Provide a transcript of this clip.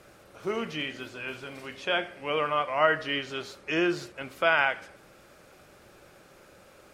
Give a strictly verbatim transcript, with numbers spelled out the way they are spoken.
who Jesus is, and we check whether or not our Jesus is, in fact,